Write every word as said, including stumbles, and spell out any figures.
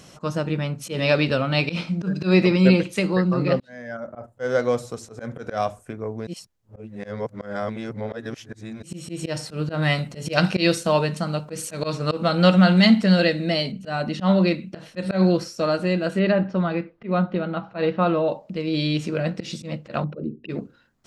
cosa prima insieme, capito? Non è che do- dovete venire il secondo Secondo che... me a, a Ferragosto sta sempre traffico, quindi ormai ormai devo uscire sì. Sì, sì, sì, assolutamente. Sì, anche io stavo pensando a questa cosa. Norma- Normalmente un'ora e mezza. Diciamo che da Ferragosto la, se- la sera, insomma, che tutti quanti vanno a fare i falò, devi, sicuramente ci si metterà un po' di più.